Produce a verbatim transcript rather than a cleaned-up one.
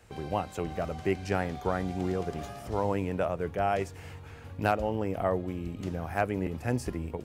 we want. So you got a big giant grinding wheel that he's throwing into other guys. Not only are we, you know, having the intensity, but